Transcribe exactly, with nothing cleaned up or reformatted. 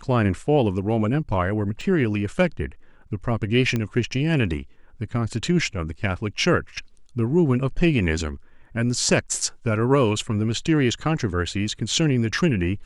decline and fall of the Roman Empire were materially affected, the propagation of Christianity, the constitution of the Catholic Church, the ruin of paganism, and the sects that arose from the mysterious controversies concerning the Trinity